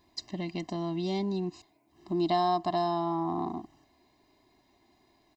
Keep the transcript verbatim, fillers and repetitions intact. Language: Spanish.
Espero que todo bien y con mirada para